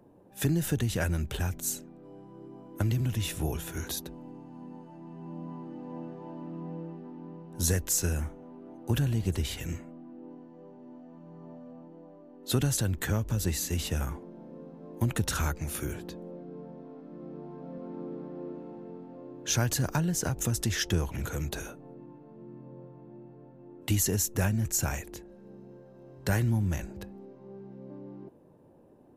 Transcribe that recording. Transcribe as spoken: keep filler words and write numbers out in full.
Finde für dich einen Platz, an dem du dich wohlfühlst. Setze oder lege dich hin, sodass dein Körper sich sicher und getragen fühlt. Schalte alles ab, was dich stören könnte. Dies ist deine Zeit, dein Moment.